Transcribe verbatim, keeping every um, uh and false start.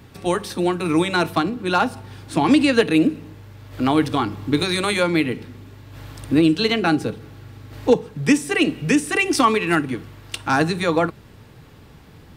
Sports who want to ruin our fun will ask, Swami gave that ring, and now it's gone because you know you have made it. The intelligent answer. Oh, this ring, this ring Swami did not give. As if you have got